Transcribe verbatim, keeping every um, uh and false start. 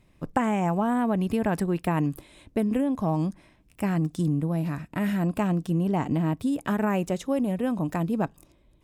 แต่ว่าวันนี้ที่เราจะคุยกันเป็นเรื่องของการกินด้วยค่ะอาหารการกินนี่แหละนะคะที่อะไรจะช่วยในเรื่องของการที่แบบ